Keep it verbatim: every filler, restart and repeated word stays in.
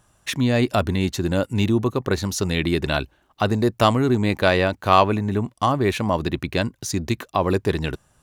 ലക്ഷ്മിയായി അഭിനയിച്ചതിന് നിരൂപക പ്രശംസ നേടിയതിനാൽ അതിന്റെ തമിഴ് റീമേക്കായ കാവലനിലും ആ വേഷം അവതരിപ്പിക്കാൻ സിദ്ദിഖ് അവളെ തിരഞ്ഞെടുത്തു.